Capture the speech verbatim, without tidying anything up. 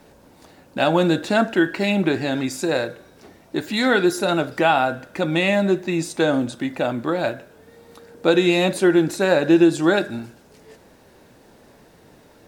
Now when the tempter came to him, he said, "If you are the Son of God, command that these stones become bread." But he answered and said, "It is written,